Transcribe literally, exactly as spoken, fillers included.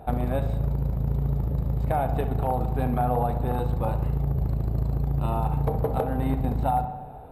I mean, this is kind of typical of thin metal like this, but uh, underneath inside